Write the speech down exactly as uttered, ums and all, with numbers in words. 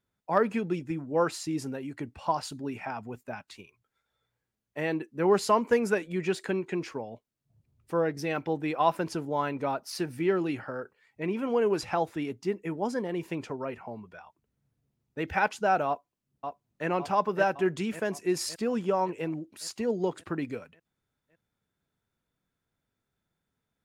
arguably the worst season that you could possibly have with that team. And there were some things that you just couldn't control. For example, the offensive line got severely hurt. And even when it was healthy, it didn't, it wasn't anything to write home about. They patched that up. up and on top of that, their defense is still young and still looks pretty good.